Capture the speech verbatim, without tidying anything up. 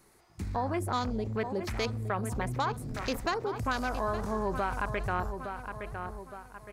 Always On Liquid Lipstick from Smashbox. It's back with primer or jojoba apricot.